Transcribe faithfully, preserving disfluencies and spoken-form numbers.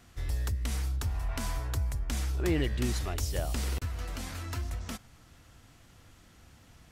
Let me introduce myself.